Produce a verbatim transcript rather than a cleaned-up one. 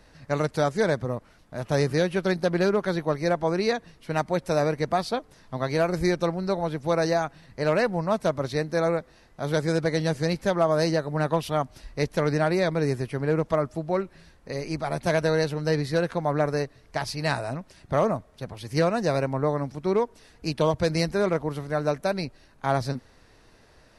el resto de acciones, pero hasta dieciocho o treinta mil euros casi cualquiera podría, es una apuesta de a ver qué pasa, aunque aquí lo ha recibido todo el mundo como si fuera ya el Oremus, ¿no? Hasta el presidente de la Asociación de Pequeños Accionistas hablaba de ella como una cosa extraordinaria. Hombre, dieciocho mil euros para el fútbol eh, y para esta categoría de segunda división es como hablar de casi nada, ¿no? Pero bueno, se posiciona, ya veremos luego en un futuro, y todos pendientes del recurso final de Altani a la